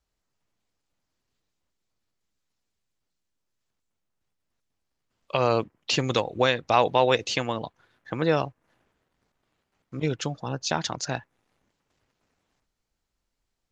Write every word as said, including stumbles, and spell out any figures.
呃，听不懂，我也把我把我也听懵了。什么叫没有中华的家常菜？